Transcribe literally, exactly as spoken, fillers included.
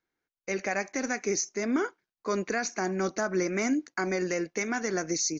El caràcter d'aquest tema contrasta notablement amb el del tema de la decisió.